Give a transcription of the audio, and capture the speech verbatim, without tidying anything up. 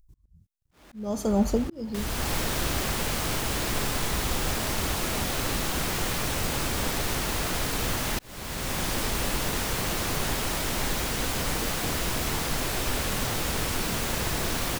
Nossa, não sabia disso.